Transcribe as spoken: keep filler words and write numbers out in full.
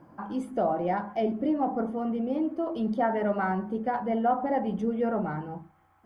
Historia è il primo approfondimento in chiave romantica dell'opera di Giulio Romano.